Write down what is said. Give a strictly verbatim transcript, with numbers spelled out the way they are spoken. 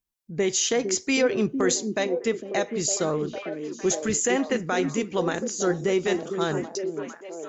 The Shakespeare in Perspective episode was presented by diplomat Sir David Hunt.